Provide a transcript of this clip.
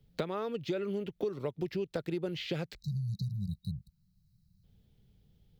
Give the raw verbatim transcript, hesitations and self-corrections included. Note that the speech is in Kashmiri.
تمام جیلن ہُنٛد کُل رۄقبہٕ چھُ تقریباً شے ہتھ کلومیٹر مرکب۔